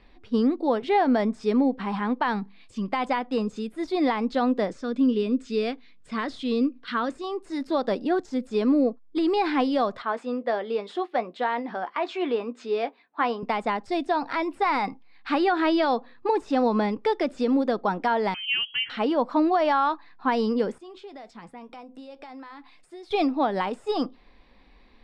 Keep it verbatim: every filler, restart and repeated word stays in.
苹果热门节目排行榜，请大家点击资讯栏中的收听连结，查询桃心制作的优质节目，里面还有桃心的脸书粉专和 I G 连结，欢迎大家追踪按赞。还有还有，目前我们各个节目的广告栏还有空位哦，欢迎有兴趣的厂商干爹干妈私讯或来信。